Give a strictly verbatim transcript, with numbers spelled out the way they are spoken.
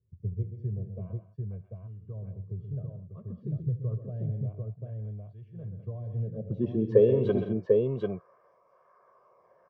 the victim of that, victim of that, moved on because, you know, I could see Smith Rowe playing in that, playing in that position and driving at opposition teams and teams and